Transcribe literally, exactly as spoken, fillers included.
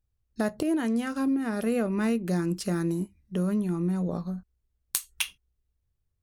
Latin anyaka me aryo ma i gang ca-ni dong onyome woko.